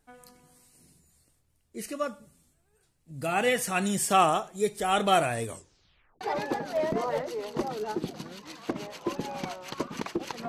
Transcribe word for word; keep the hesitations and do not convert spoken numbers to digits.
इसके बाद गारे सानी सा ये चार बार आएगा।